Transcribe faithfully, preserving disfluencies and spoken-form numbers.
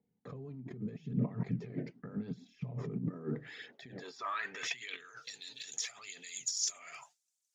Cohen commissioned architect Ernest Schaufelberg to design the theatre in an Italianate style.